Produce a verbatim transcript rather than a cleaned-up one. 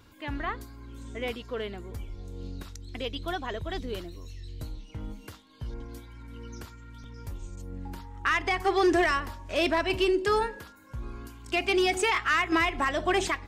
আমরা রেডি করে নেব, রেডি করে ভালো করে ধুয়ে নেব। আর দেখো বন্ধুরা, এইভাবে কিন্তু কেটে নিয়েছে। আর মায়ের ভালো করে শাক